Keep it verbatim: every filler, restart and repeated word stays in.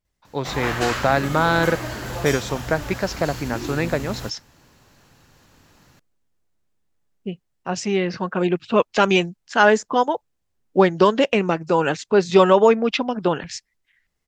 o se bota al mar, pero son prácticas que a la final son engañosas. Sí, así es, Juan Camilo. So- también, ¿sabes cómo? ¿O en dónde? En McDonald's. Pues yo no voy mucho a McDonald's,